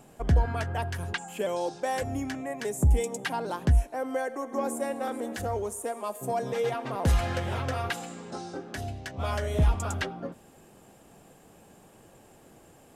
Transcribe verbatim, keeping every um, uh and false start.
Bomadaka, she obey him in the skin color. And Medu was an amateur was semi folly. Yama, Mariama, Mariama.